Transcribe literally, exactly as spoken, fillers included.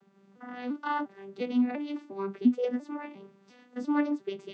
I'm up getting ready for P T this morning. This morning's P T